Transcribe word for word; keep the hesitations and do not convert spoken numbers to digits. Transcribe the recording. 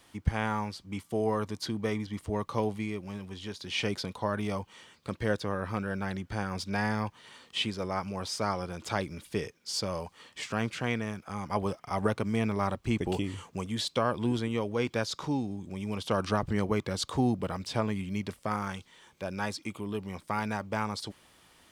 pounds before the two babies, before COVID, when it was just the shakes and cardio, compared to her one hundred ninety pounds now. She's a lot more solid and tight and fit. So strength training, um, I would I recommend a lot of people, when you start losing your weight, that's cool. When you want to start dropping your weight, that's cool. But I'm telling you, you need to find that nice equilibrium, find that balance to